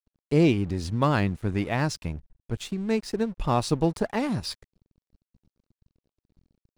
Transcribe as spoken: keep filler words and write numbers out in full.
Aid is mine for the asking, but she makes it impossible to ask.